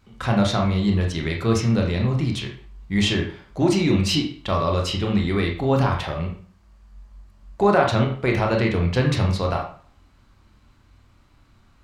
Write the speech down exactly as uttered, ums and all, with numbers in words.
看到上面印着几位歌星的联络地址，于是鼓起勇气找到了其中的一位郭大成。郭大成被他的这种真诚所打，